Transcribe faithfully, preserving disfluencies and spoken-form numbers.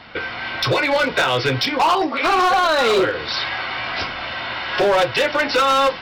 twenty-one thousand two hundred dollars. Oh, hi! For a difference of